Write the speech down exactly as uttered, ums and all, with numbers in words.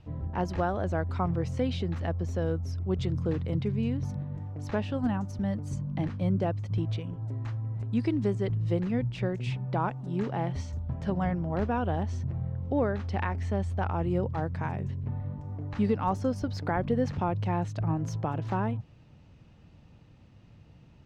as well as our Conversations episodes, which include interviews, special announcements, and in-depth teaching. You can visit vineyard church dot U S to learn more about us or to access the audio archive. You can also subscribe to this podcast on Spotify,